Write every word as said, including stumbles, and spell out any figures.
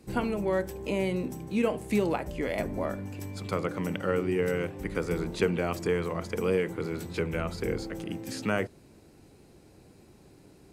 Come to work and you don't feel like you're at work. Sometimes I come in earlier because there's a gym downstairs, or I stay later because there's a gym downstairs. I can eat the snack.